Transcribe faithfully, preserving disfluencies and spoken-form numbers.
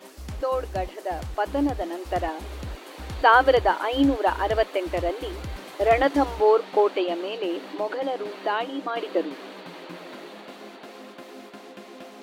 ಚಿತ್ತೋಡ್ಗಢದ ಪತನದ ನಂತರ ಸಾವಿರದ ಐನೂರ ಅರವತ್ತೆಂಟರಲ್ಲಿ ರಣಥಂಬೋರ್ ಕೋಟೆಯ ಮೇಲೆ ಮೊಘಲರು ದಾಳಿ ಮಾಡಿದರು.